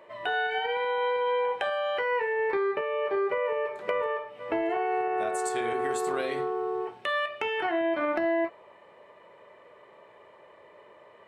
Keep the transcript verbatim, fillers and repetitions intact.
That's two. Here's three.